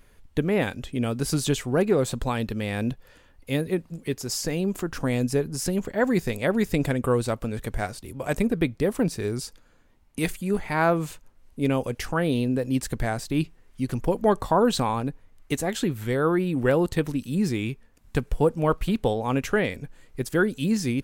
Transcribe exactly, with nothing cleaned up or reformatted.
demand. You know, this is just regular supply and demand. And it it's the same for transit, the same for everything. Everything kind of grows up when there's capacity. But I think the big difference is if you have, you know, a train that needs capacity, you can put more cars on. It's actually very relatively easy to put more people on a train. It's very easy